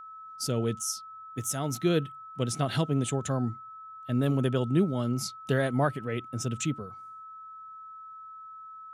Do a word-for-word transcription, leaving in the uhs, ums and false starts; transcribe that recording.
So it's it sounds good, but it's not helping the short term. And then when they build new ones, they're at market rate instead of cheaper.